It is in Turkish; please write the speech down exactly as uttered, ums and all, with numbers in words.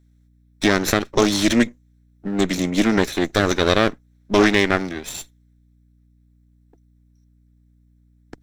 Yani sen o yirmi ne bileyim yirmi metrelik dalgalara boyun eğmem diyorsun.